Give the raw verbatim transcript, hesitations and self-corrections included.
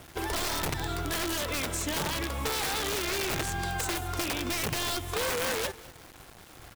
ما بقتش عارفة أعيش، شفتي مدافع